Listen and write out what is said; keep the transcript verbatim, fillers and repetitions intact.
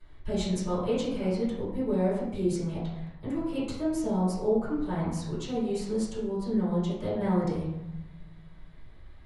Patients well educated will beware of abusing it and will keep to themselves all complaints which are useless towards a knowledge of their malady.